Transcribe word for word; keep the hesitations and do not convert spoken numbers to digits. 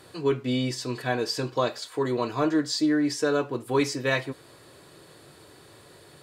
would be some kind of Simplex forty-one hundred series setup with voice evacuation.